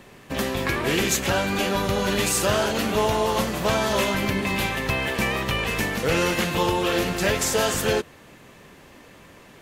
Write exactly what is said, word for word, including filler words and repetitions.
Ich kann dir nur nicht sagen, wo und wann. Irgendwo in Texas wird